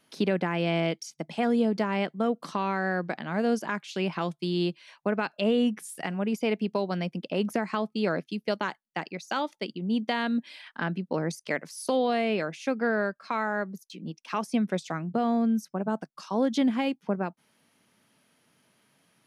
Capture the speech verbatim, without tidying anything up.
keto diet, the paleo diet, low carb, and are those actually healthy? What about eggs? And what do you say to people when they think eggs are healthy, or if you feel that that yourself, that you need them? Um, people are scared of soy or sugar, or carbs. Do you need calcium for strong bones? What about the collagen hype? What about